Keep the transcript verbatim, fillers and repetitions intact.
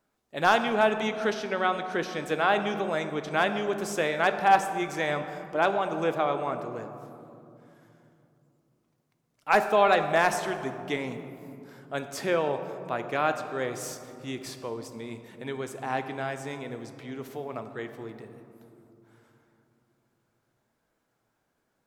And I knew how to be a Christian around the Christians, and I knew the language, and I knew what to say, and I passed the exam, but I wanted to live how I wanted to live. I thought I mastered the game until, by God's grace, He exposed me, and it was agonizing, and it was beautiful, and I'm grateful He did it.